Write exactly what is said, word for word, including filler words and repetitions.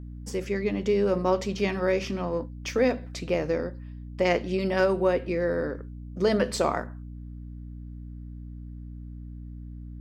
If you're going to do a multi-generational trip together, that you know what your limits are.